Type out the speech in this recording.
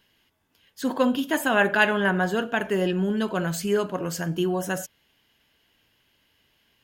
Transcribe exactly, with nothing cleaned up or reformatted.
Sus conquistas abarcaron la mayor parte del mundo conocido por los antiguos asirios.